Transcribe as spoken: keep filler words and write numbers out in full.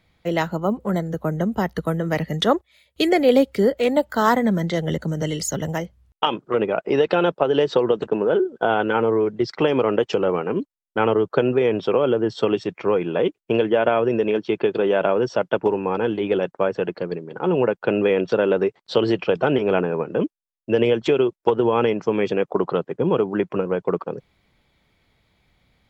வாயிலாகவும் உணர்ந்து கொண்டும் பார்த்து கொண்டும் வருகின்றோம். இந்த நிலைக்கு என்ன காரணம் என்று எங்களுக்கு முதலில் சொல்லுங்கள். ஆம் ரோனிகா, இதற்கான பதிலை சொல்றதுக்கு முதல் நான் ஒரு டிஸ்க்ளைமர் ஒன்றை சொல்ல வேணும். நான் ஒரு கன்வேயன்ஸரோ அல்லது சொலிசிட்டரோ இல்லை. நீங்கள் யாராவது இந்த நிகழ்ச்சியை கேட்கிற யாராவது சட்டப்பூர்வமான லீகல் அட்வைஸ் எடுக்க விரும்பினால் உங்களோட கன்வேயன்ஸர் அல்லது சொலிசிட்டரை தான் நீங்கள் அணுக வேண்டும். இந்த நிகழ்ச்சி ஒரு பொதுவான இன்ஃபர்மேஷனை கொடுக்கறதுக்கும் ஒரு விழிப்புணர்வை கொடுக்கறது